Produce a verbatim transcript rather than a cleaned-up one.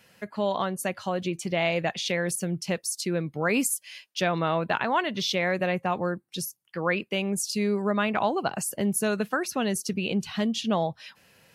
article on Psychology Today that shares some tips to embrace JOMO that I wanted to share that I thought were just great things to remind all of us. And so the first one is to be intentional